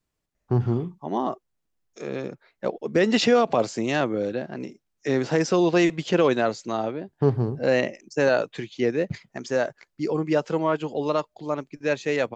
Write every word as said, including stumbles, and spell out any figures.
Hı hı. Ama e, ya, o- bence şey yaparsın ya böyle. Hani e, sayısal odayı bir kere oynarsın abi. Hı hı. E, mesela Türkiye'de. Hem mesela bir onu bir yatırım aracı olarak kullanıp gider şey